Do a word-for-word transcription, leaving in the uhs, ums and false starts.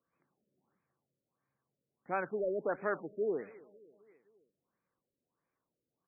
Trying to figure out what that purpose is.